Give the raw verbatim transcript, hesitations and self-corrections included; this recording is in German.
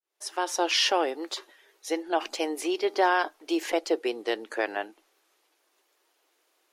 Das Wasser schäumt, sind noch Tenside da, die Fette binden können.